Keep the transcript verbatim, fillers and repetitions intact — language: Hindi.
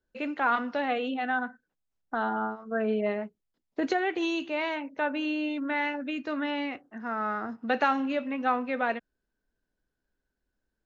लेकिन काम तो है ही है ना। हाँ वही है। तो चलो ठीक है, कभी मैं भी तुम्हें हाँ बताऊंगी अपने गांव के बारे में।